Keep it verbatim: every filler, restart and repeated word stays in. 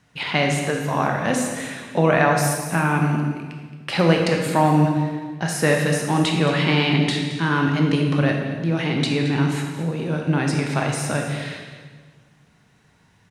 has the virus, or else um, collect it from a surface onto your hand um, and then put it your hand to your mouth or your nose or your face. So